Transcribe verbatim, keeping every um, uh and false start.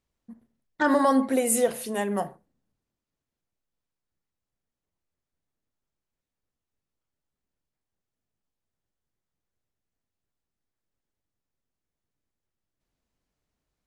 Un moment de plaisir finalement.